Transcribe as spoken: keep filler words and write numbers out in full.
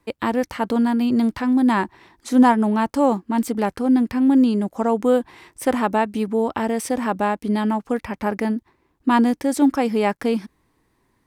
आरो थाद'नानै नोंथांमोना जुनार नङाथ' मानसिब्लाथ' नोंथांमोननि नखरावबो सोरहाबा बिब' आरो सोरहाबा बिनानावफोर थाथारगोन, मानोथो जंखायहैयाखै